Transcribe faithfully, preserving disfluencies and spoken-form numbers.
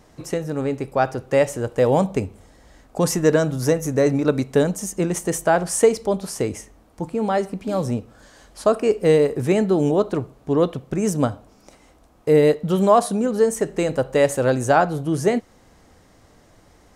oitocentos e noventa e quatro testes até ontem, considerando duzentos e dez mil habitantes, eles testaram seis ponto seis, um pouquinho mais que Pinhalzinho. Só que, é, vendo um outro, por outro prisma, é, dos nossos mil duzentos e setenta testes realizados, duzentos